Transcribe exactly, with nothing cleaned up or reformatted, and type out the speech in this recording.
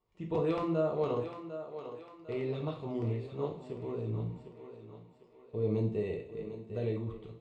Tipos de onda, bueno, eh, las más comunes, ¿no? Se pueden, obviamente, eh, dar el gusto.